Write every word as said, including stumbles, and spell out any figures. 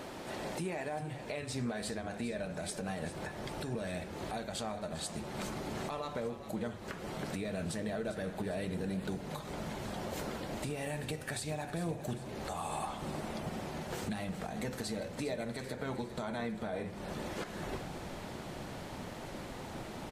Tiedän, ensimmäisenä mä tiedän tästä näin, että tulee aika saatanasti alapeukkuja. Tiedän sen ja yläpeukkuja ei niitä niin tukka. Tiedän, ketkä siellä peukuttaa. Näin päin. Ketkä siellä, tiedän, ketkä peukuttaa näin päin.